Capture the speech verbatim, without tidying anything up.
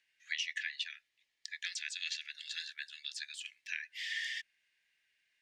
回去看一下刚才这二十分钟、三十分钟的这个状态。